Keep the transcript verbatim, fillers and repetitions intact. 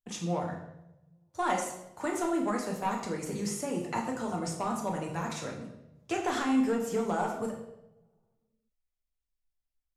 much more. Plus, Quince only works with factories that use safe, ethical, and responsible manufacturing. Get the high-end goods you'll love with